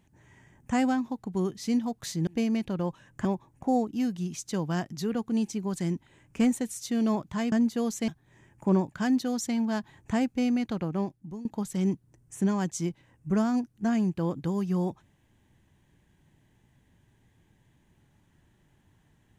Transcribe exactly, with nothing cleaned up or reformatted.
台湾北部新北市の北メトロの江遊義市長はじゅうろくにち午前、建設中の台環状線、この環状線は台北メトロの文庫線、すなわちブラウンラインと同様、